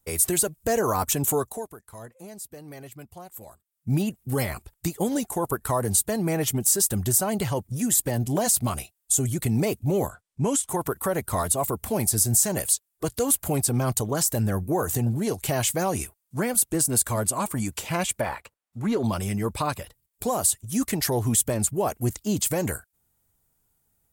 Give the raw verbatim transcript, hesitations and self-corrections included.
there's a better option for a corporate card and spend management platform. Meet Ramp, the only corporate card and spend management system designed to help you spend less money so you can make more. Most corporate credit cards offer points as incentives, but those points amount to less than their worth in real cash value. Ramp's business cards offer you cash back, real money in your pocket. Plus, you control who spends what with each vendor.